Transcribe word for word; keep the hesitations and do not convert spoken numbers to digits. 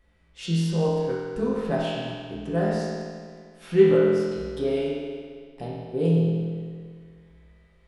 She thought her too fashionably dressed, frivolously gay, and vain.